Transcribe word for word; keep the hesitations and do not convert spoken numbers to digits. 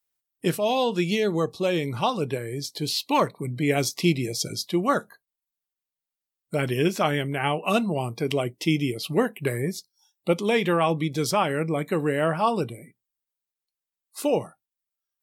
If all the year were playing holidays, to sport would be as tedious as to work. That is, I am now unwanted like tedious work-days, but later I'll be desired like a rare holiday. Four.